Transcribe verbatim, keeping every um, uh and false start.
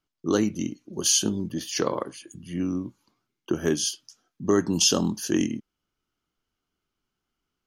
Lady was soon discharged due to his burdensome fee.